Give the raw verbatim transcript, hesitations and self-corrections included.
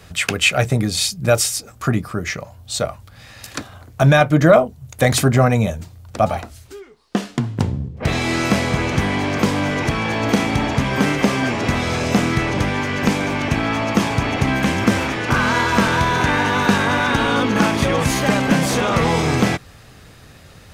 which, which I think is, that's pretty crucial. So I'm Matt Boudreau. Thanks for joining in. Bye-bye.